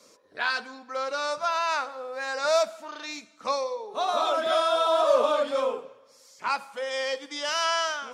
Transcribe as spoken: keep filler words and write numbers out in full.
La double de vin et le fricot. Oh yo, oh yo. Ça fait du bien.